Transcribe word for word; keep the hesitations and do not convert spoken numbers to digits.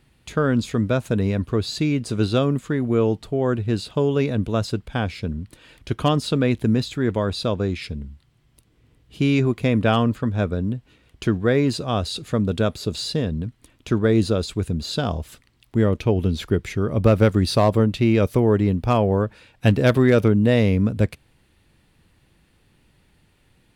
turns from Bethany and proceeds of his own free will toward his holy and blessed Passion, to consummate the mystery of our salvation. He who came down from heaven to raise us from the depths of sin, to raise us with himself, we are told in Scripture, above every sovereignty, authority, and power, and every other name that